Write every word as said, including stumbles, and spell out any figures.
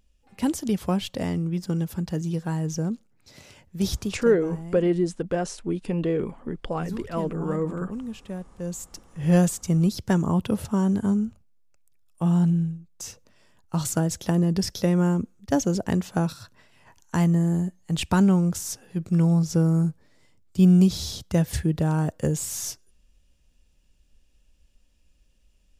Kannst du dir vorstellen, wie so eine Fantasiereise? Wichtig True, dabei, but it is the best we can do, replied the elder Rover. Wenn du ungestört bist, hörst dir nicht beim Autofahren an. Und auch so als kleiner Disclaimer, das ist einfach eine Entspannungshypnose, die nicht dafür da ist,